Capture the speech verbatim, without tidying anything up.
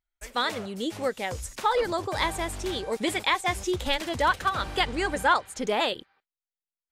Fun and unique workouts. Call your local S S T or visit S S T Canada dot com. Get real results today.